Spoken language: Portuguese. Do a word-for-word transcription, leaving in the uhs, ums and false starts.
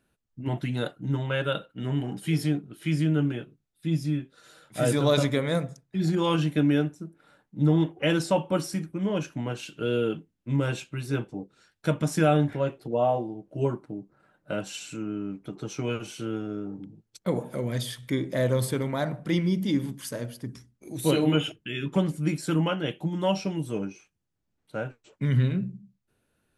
Não tinha, não era, não, não, fisi, fisionamente, fisi, ai, tentava- Fisiologicamente? fisiologicamente, não era só parecido connosco, mas, eh, mas, por exemplo, capacidade intelectual, o corpo, as, eh, portanto, as suas, eh, Eu, eu acho que era um ser humano primitivo, percebes? Tipo, o pois, seu. mas eh, quando te digo ser humano é como nós somos hoje, certo? Uhum.